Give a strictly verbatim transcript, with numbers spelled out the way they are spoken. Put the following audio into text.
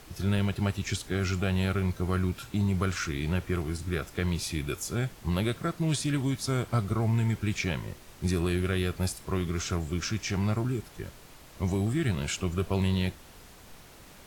Длительное математическое ожидание рынка валют и небольшие, на первый взгляд, комиссии ДЦ многократно усиливаются огромными плечами, делая вероятность проигрыша выше, чем на рулетке. Вы уверены, что в дополнение